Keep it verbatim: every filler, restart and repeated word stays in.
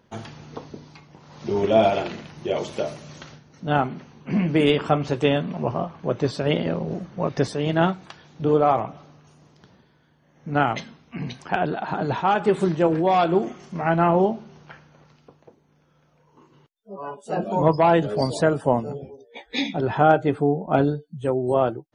دولاراً يا أستاذ. نعم بخمسة وتسعين دولارا. نعم الهاتف الجوال معناه موبايل فون سيل فون. الهاتف الجوال.